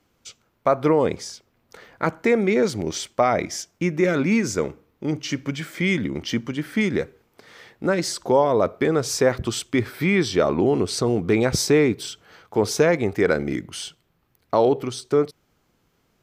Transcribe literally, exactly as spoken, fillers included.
padrões. Até mesmo os pais idealizam um tipo de filho, um tipo de filha. Na escola, apenas certos perfis de alunos são bem aceitos, conseguem ter amigos. Há outros tantos